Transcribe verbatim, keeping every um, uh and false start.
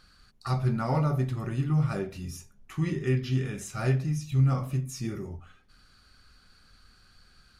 Apenaŭ la veturilo haltis, tuj el ĝi elsaltis juna oficiro.